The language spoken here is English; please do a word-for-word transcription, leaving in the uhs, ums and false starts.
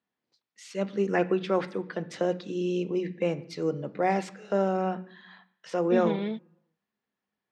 Simply like we drove through Kentucky, we've been to Nebraska, so we'll Mhm.